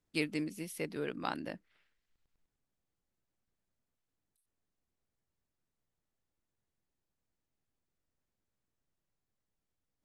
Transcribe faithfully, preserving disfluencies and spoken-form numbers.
girdiğimizi hissediyorum ben de.